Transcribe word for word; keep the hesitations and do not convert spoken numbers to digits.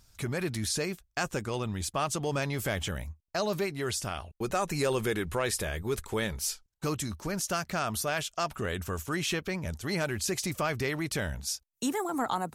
Committed to safe, ethical, and responsible manufacturing. Elevate your style without the elevated price tag with Quince. Go to quince.com slash upgrade for free shipping and three sixty-five day returns. Even when we're on a